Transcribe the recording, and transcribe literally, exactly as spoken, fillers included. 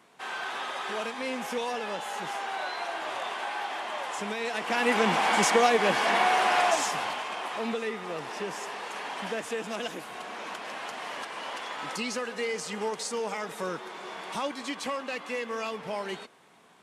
What it means to all of us. To me, I can't even describe it. It's unbelievable. Just the best days of my life. These are the days you work so hard for. How did you turn that game around, Pádraig?